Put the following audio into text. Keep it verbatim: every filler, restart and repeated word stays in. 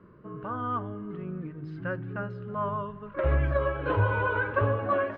abounding in steadfast love.